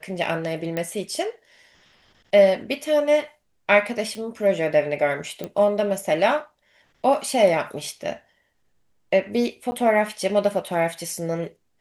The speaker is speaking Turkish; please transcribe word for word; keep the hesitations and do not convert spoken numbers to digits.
bakınca anlayabilmesi için. Eee, bir tane arkadaşımın proje ödevini görmüştüm. Onda mesela o şey yapmıştı. Eee, bir fotoğrafçı, moda fotoğrafçısının